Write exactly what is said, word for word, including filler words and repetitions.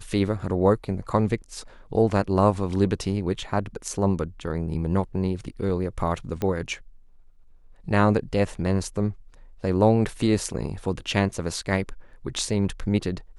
fever had awoke in the convicts all that love of liberty which had but slumbered during the monotony of the earlier part of the voyage. Now that death menaced them, they longed fiercely for the chance of escape which seemed permitted